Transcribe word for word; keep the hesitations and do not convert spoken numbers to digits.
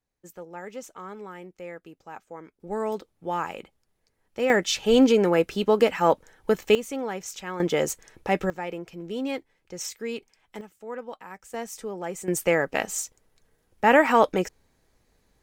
is the largest online therapy platform worldwide. They are changing the way people get help with facing life's challenges by providing convenient, discreet, and affordable access to a licensed therapist. BetterHelp makes